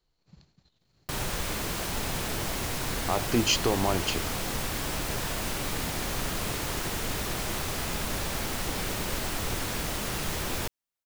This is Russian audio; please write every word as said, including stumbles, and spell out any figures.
А ты что, мальчик?